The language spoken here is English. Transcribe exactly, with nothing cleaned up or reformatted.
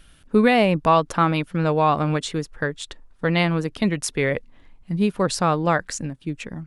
"Hooray!" bawled Tommy from the wall on which he was perched, for Nan was a kindred spirit, and he foresaw larks in the future.